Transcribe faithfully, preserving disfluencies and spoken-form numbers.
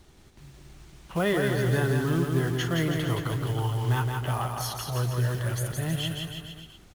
Players then move their train token along map dots toward their destination.